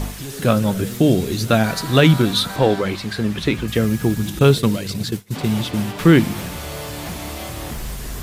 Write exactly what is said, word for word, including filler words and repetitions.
going on before is that Labour's poll ratings, and in particular Jeremy Corbyn's personal ratings, have continued to improve.